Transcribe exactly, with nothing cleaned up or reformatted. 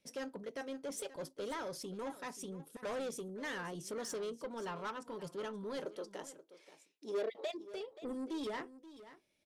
quedan completamente secos, pelados, sin hojas, sin flores, sin nada, y solo se ven como las ramas como que estuvieran muertos casi. Y de repente, un día,